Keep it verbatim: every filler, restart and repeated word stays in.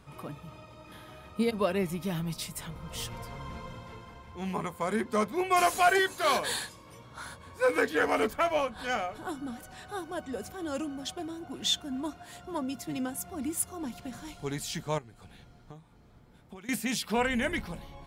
کنی. یه بار دیگه همه چی تموم شد. اون منو فریب داد، اون منو فریب داد. زندگی منو تباه کرد. احمد، احمد لطفاً آروم باش، به من گوش کن. ما ما میتونیم از پلیس کمک بخوایم. پلیس چی کار میکنه؟ پلیس هیچ کاری نمیکنه.